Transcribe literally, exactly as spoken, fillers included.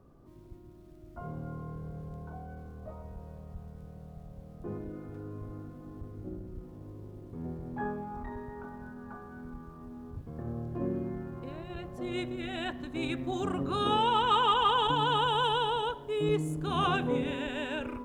Wie purga исковер